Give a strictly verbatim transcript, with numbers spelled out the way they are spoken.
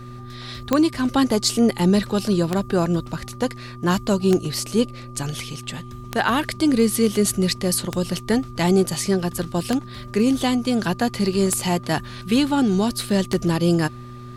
Түүний компанид ажил нь Америк болон Европын орнууд багтдаг НАТОгийн эвслийг занал хэлж байна. The Arctic Resilience нэртэй сургуульд нь Дайны засгийн газар болон Гренландын гадаад хэргийн сайд Виван Моцфелдэд нарын